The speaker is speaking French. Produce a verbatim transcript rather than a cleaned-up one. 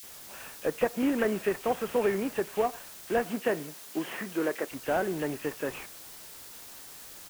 quatre mille manifestants se sont réunis cette fois place d'Italie, au sud de la capitale, une manifestation